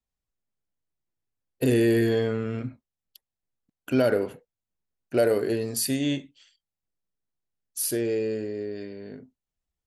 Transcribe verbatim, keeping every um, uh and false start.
Em, claro, claro, en sí se,